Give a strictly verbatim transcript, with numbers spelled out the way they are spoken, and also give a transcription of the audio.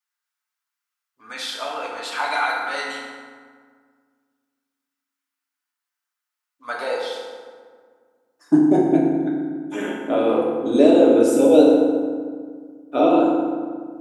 مش أو مش حاجة عجباني. ما جاش. اه لا لا بس هو اه